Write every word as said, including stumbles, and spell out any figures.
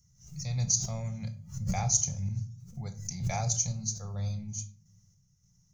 in its own bastion, with the bastions arranged